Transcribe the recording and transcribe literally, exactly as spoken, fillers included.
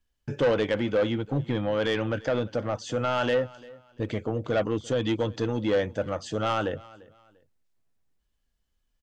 settore, capito? Io comunque mi muoverei in un mercato internazionale perché comunque la produzione di contenuti è internazionale.